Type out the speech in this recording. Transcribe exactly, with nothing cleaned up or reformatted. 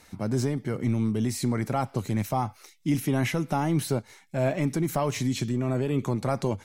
Ad esempio, in un bellissimo ritratto che ne fa il Financial Times, eh, Anthony Fauci dice di non avere incontrato